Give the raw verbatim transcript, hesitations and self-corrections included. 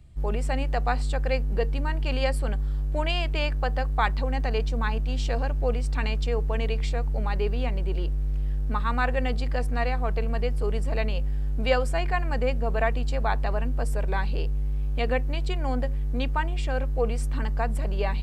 पोलिसांनी तपास चक्रे गतिमान केली असून पुणे येथे एक पथक पाठवण्यात आल्याची माहिती शहर पोलीस ठाण्याचे उपनिरीक्षक उमादेवी यांनी दिली। महामार्ग नजीक असणाऱ्या हॉटेलमध्ये चोरी झाल्याने व्यावसायिकांमध्ये घबराटीचे वातावरण पसरले आहे। या घटनेची नोंद निपाणी शहर पोलीस स्थानकात झाली आहे।